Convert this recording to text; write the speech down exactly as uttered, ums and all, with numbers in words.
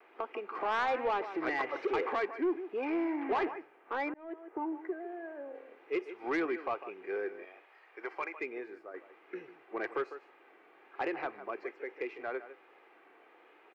Fucking cried watching that I, shit. I cried too. Yeah. Twice. I know, it's so good. It's really fucking good, man. The funny thing is, is like, when I first, I didn't have much expectation out of it.